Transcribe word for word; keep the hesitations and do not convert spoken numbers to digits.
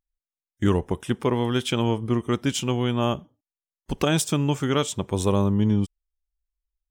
Europa Clipper въвлечена в бюрократична война, потаинствен нов играч на пазара на мини